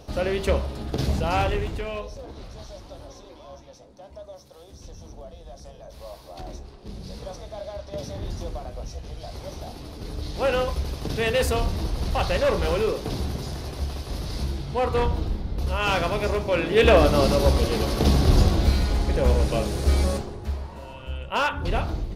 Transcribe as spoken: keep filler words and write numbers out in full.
Sale, bicho. Sale, bicho. Esos bichos estonosilos les encanta construirse sus guaridas en las bofas. Tendrás que cargarte a ese bicho para conseguir la pieza. Bueno, estoy en eso. Pata enorme, boludo. Muerto. Ah, capaz que rompo el hielo. No, no rompo el hielo. ¿Qué tengo que romper? Uh, ah, mirá.